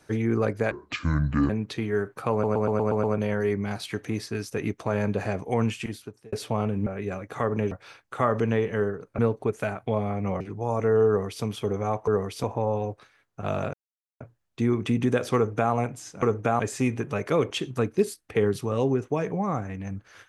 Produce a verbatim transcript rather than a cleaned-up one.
Are you like that tuned in. into your culinary masterpieces that you plan to have orange juice with this one and uh, yeah, like carbonate, carbonate or milk with that one, or water or some sort of alcohol or alcohol? Uh, do you do you do that sort of balance? Sort of balance. I see that like oh, ch- like this pairs well with white wine, and